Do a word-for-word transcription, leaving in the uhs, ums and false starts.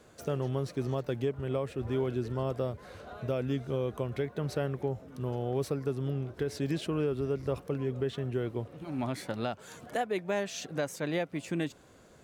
نو منس کې زما ته ګیپ ملاو شو دی وجه زما ته د لیګ کانټریکټ هم ساين کو نو وصل ته زموږ ټیسټ سیریز شروع یو ځل د خپل بیگ بیش انجوای کو ماشاءالله دا بیگ بیش د استرالیا پیچونه